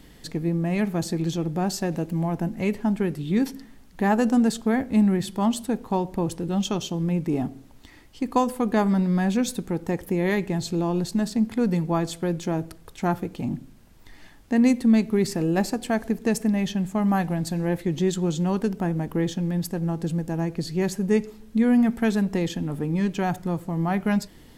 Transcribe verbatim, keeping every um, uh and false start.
Mayor Vasily Zorba said that more than eight hundred youth gathered on the square in response to a call posted on social media. He called for government measures to protect the area against lawlessness, including widespread drug trafficking. The need to make Greece a less attractive destination for migrants and refugees was noted by Migration Minister Notis Mitarakis yesterday during a presentation of a new draft law for migrants